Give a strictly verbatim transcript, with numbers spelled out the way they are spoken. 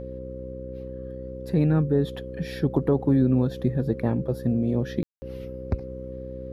China-based Shukutoku University has a campus in Miyoshi.